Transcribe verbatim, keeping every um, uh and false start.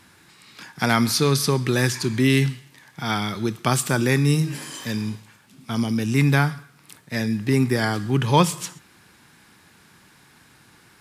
And I'm so, so blessed to be uh, with Pastor Lenny and Mama Melinda and being their good host.